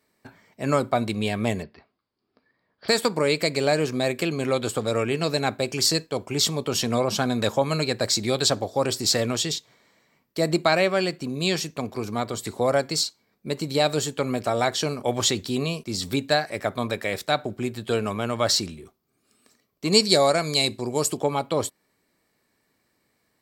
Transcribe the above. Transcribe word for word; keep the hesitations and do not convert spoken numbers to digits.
ενώ η πανδημία μένεται. Χθες το πρωί, η καγκελάριος Μέρκελ, μιλώντας στο Βερολίνο, δεν απέκλεισε το κλείσιμο των συνόρων σαν ενδεχόμενο για ταξιδιώτες από χώρες της Ένωσης και αντιπαρέβαλε τη μείωση των κρουσμάτων στη χώρα της με τη διάδοση των μεταλλάξεων όπως εκείνη της Β εκατόν δεκαεπτά που πλήττει το Ηνωμένο Βασίλειο. Την ίδια ώρα, μια υπουργός του κόμματός